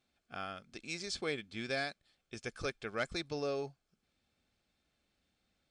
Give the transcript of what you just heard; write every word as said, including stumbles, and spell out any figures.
Uh, the easiest way to do that is to click directly below